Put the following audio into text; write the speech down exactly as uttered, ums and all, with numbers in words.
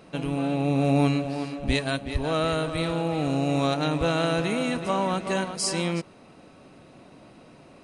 بأكواب وأباريق وكأس